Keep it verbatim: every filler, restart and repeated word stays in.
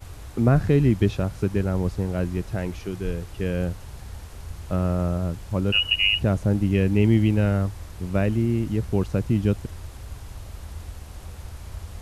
من خیلی به شخص دلم واسه این قضیه تنگ شده که حالا که اصلا دیگه نمیبینم، ولی یه فرصتی ایجاد